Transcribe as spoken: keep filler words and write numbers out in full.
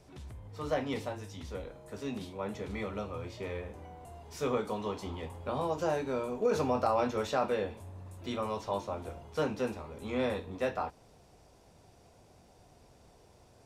说实在，你也三十几岁了，可是你完全没有任何一些社会工作经验。然后再一个，为什么打完球下背地方都超酸的？这很正常的，因为你在打。